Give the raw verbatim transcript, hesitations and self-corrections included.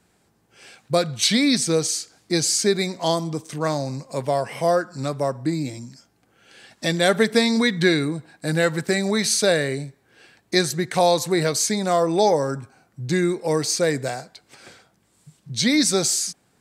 But Jesus is sitting on the throne of our heart and of our being. And everything we do and everything we say is because we have seen our Lord do or say that. Jesus